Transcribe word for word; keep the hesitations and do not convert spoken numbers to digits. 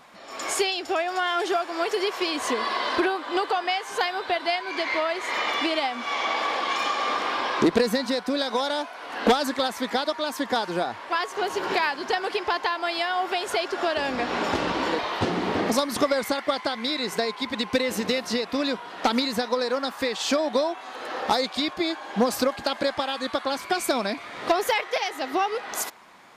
Sim, foi uma, um jogo muito difícil. Pro, no começo saímos perdendo, depois viremos. E Presidente Getúlio agora quase classificado ou classificado já? Quase classificado. Temos que empatar amanhã ou vencer Ituporanga. Nós vamos conversar com a Tamires, da equipe de Presidente Getúlio. Tamires, a goleirona, fechou o gol. A equipe mostrou que está preparada para a classificação, né? Com certeza. Vamos